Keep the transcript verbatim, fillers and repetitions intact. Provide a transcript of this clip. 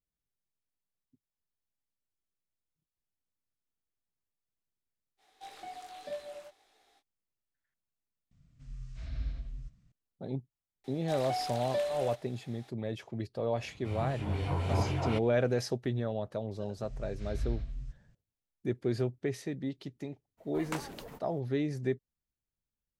Em, em relação ao atendimento médico virtual, eu acho que varia. Assim, eu era dessa opinião até uns anos atrás, mas eu depois eu percebi que tem coisas que talvez dê.